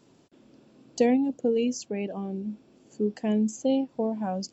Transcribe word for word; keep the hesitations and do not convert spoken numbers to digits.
During a police raid on Fukienese whorehouse,